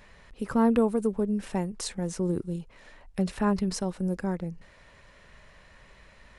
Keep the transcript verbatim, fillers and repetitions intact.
He climbed over the wooden fence resolutely, and found himself in the garden.